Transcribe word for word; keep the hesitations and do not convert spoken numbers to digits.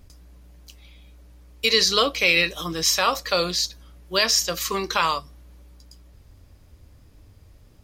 It is located on the south coast, west of Funchal.